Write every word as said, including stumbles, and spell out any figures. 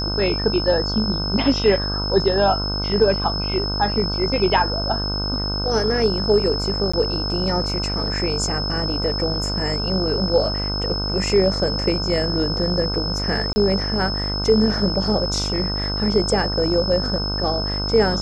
不会特别的亲民，但是我觉得值得尝试，它是值这个价格的。哇，那以后有机会我一定要去尝试一下巴黎的中餐，因为我这不是很推荐伦敦的中餐，因为它真的很不好吃，而且价格又会很高，这样